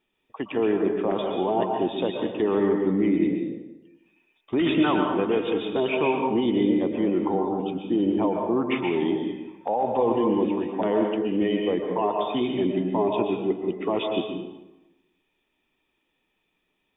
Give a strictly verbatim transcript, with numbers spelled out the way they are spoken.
Secretary of the Trust will act as Secretary of the meeting. Please note that as a special meeting of Unicorns is being held virtually, all voting was required to be made by proxy and deposited with the trustee.